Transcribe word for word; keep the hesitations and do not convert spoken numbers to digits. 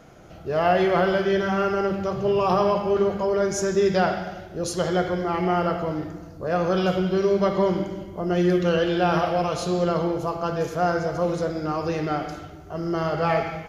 يا أيها الذين آمنوا اتقوا الله وقولوا قولا سديدا يصلح لكم أعمالكم ويغفر لكم ذنوبكم ومن يطع الله ورسوله فقد فاز فوزا عظيما. أما بعد،